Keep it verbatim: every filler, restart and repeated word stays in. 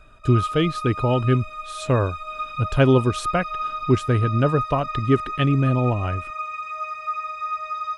To his face they called him Sir, a title of respect which they had never thought to give to any man alive.